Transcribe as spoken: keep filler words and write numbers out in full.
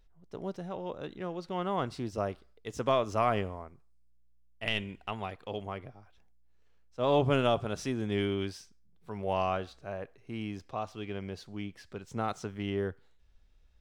what the, what the hell, uh, you know, what's going on? She was like, it's about Zion. And I'm like, oh my God. So I open it up and I see the news from Waj that he's possibly going to miss weeks, but it's not severe.